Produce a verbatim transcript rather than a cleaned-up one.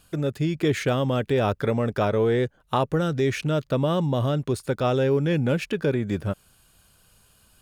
નથી કે શા માટે આક્રમણકારોએ આપણા દેશના તમામ મહાન પુસ્તકાલયોને નષ્ટ કરી દીધાં.